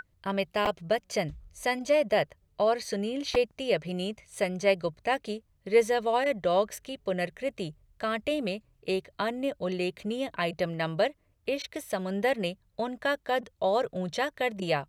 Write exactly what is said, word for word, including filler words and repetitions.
अमिताभ बच्चन, संजय दत्त और सुनील शेट्टी अभिनीत संजय गुप्ता की 'रिज़र्वायर डॉग्स' की पुनर्कृति 'कांटे' में एक अन्य उल्लेखनीय आइटम नंबर 'इश्क समुंदर' ने उनका कद और ऊंचा कर दिया।